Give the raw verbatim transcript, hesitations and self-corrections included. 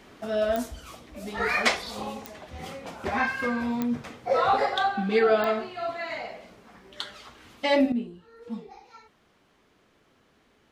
Uh, the bathroom, mirror, and me.